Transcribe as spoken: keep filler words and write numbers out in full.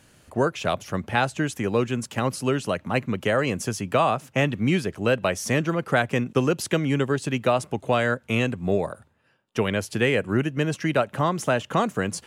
Workshops from pastors, theologians, counselors like Mike McGarry and Sissy Goff, and music led by Sandra McCracken, the Lipscomb University Gospel Choir, and more. Join us today at rootedministry dot com slash conference